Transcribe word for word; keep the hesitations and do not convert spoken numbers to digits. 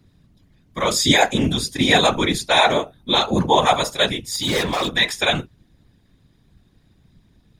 Pro sia industria laboristaro la urbo havas tradicie maldekstran